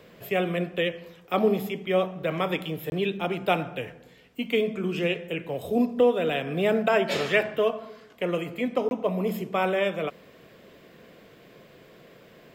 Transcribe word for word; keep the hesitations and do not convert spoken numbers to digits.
especialmente a municipios de más de quince mil habitantes y que incluye el conjunto de las enmiendas y proyectos que los distintos grupos municipales de la